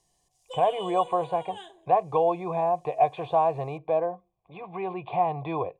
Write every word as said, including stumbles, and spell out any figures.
Can I be real for a second? That goal you have to exercise and eat better, you really can do it.